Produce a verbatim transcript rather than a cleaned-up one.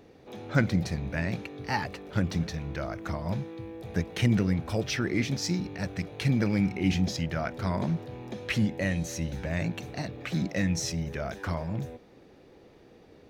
Huntington Bank at huntington dot com, the Kindling Culture Agency at the kindling agency dot com, P N C Bank at p n c dot com,